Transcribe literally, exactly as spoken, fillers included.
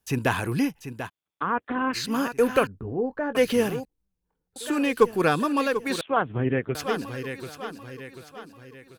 चिन्ताहरूले चिन्ता आकाशमा एउटा ढोका देखे अरे। सुनेको कुरामा मलाई विश्वास भइरहेको छैन।